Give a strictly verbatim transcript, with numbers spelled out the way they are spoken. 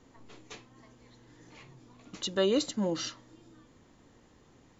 у тебя есть муж